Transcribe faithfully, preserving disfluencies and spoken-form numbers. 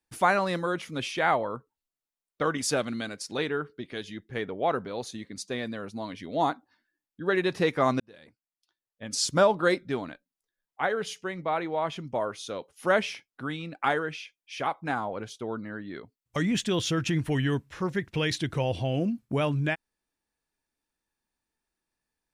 Finally emerge from the shower thirty-seven minutes later because you pay the water bill so you can stay in there as long as you want. You're ready to take on the day and smell great doing it. Irish Spring Body Wash and Bar Soap. Fresh, green, Irish. Shop now at a store near you. Are you still searching for your perfect place to call home? Well, now